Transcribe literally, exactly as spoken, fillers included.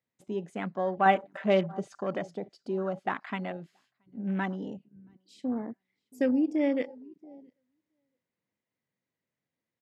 the example, what could the school district do with that kind of money? Sure. So we did